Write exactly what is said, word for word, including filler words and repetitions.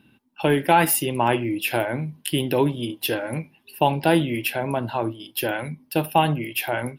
去街市買魚腸，見到姨丈，放低魚腸問候姨丈，執返魚腸